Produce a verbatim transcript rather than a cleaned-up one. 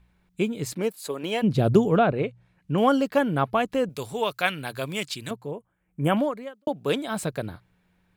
ᱤᱧ ᱥᱢᱤᱛᱷᱥᱳᱱᱤᱭᱟᱱ ᱡᱟᱹᱫᱩ ᱚᱲᱟᱜ ᱨᱮ ᱱᱚᱶᱟ ᱞᱮᱠᱟᱱ ᱱᱟᱯᱟᱭ ᱛᱮ ᱫᱚᱦᱚ ᱟᱠᱟᱱ ᱱᱟᱜᱟᱢᱤᱭᱟᱹ ᱪᱤᱱᱦᱟᱹ ᱠᱚ ᱧᱟᱢᱚᱜ ᱨᱮᱭᱟᱜ ᱫᱚ ᱵᱟᱹᱧ ᱟᱸᱥ ᱟᱠᱟᱱᱟ ᱾